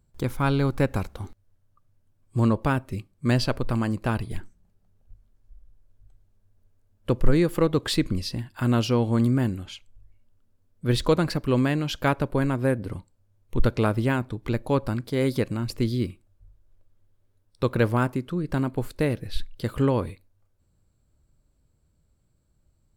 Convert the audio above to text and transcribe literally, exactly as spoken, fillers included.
Κεφάλαιο τέταρτο. Μονοπάτι μέσα από τα μανιτάρια. Το πρωί ο Φρόντο ξύπνησε αναζωογονημένος. Βρισκόταν ξαπλωμένος κάτω από ένα δέντρο, που τα κλαδιά του πλεκόταν και έγερναν στη γη. Το κρεβάτι του ήταν από φτέρες και χλόι.